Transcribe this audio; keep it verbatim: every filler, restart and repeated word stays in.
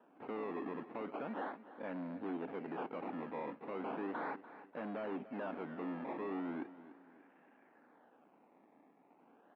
further with a poacher, and we would have a discussion about a process, and they mounted them through